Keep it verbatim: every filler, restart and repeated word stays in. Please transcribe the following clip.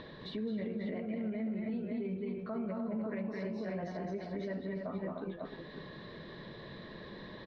juuniorite M M-i kanged konkurentsid sellel võistlusel üles antud.